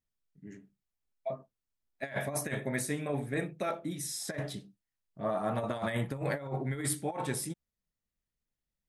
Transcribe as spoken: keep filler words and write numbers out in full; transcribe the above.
É, faz tempo. Comecei em noventa e sete a, a nadar, né? Então, é o o meu esporte, assim,